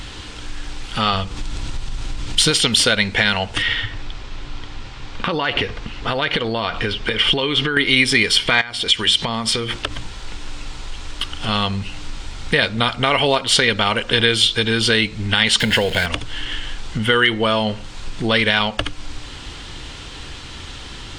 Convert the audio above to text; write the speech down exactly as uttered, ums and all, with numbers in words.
uh, system setting panel. I like it. I like it a lot. It, it flows very easy. It's fast. It's responsive. Um, yeah, not not a whole lot to say about it. It is it is a nice control panel. Very well laid out.